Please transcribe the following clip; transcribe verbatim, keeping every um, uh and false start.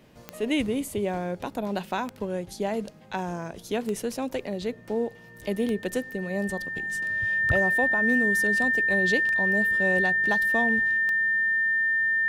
C D D, c'est un partenaire d'affaires pour, euh, qui, aide à, qui offre des solutions technologiques pour aider les petites et moyennes entreprises. Euh, dans le fond, parmi nos solutions technologiques, on offre euh, la plateforme